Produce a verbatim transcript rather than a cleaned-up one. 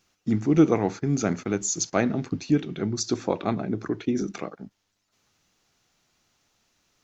Ihm wurde daraufhin sein verletztes Bein amputiert und er musste fortan eine Prothese tragen.